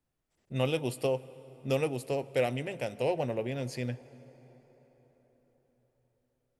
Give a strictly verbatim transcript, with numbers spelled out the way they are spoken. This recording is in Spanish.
No le gustó, no le gustó, pero a mí me encantó. Bueno, lo vi en el cine.